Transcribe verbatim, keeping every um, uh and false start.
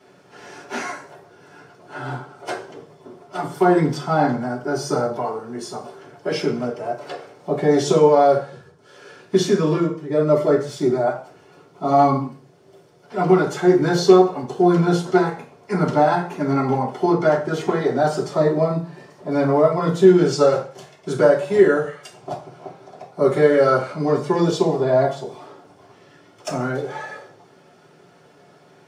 I'm fighting time, and that, that's uh, bothering me some. I shouldn't let that. Okay, so uh, you see the loop. You got enough light to see that. Um, I'm going to tighten this up. I'm pulling this back in the back, and then I'm going to pull it back this way, and that's a tight one. And then what I want to do is uh, is back here. Okay, uh, I'm going to throw this over the axle. All right.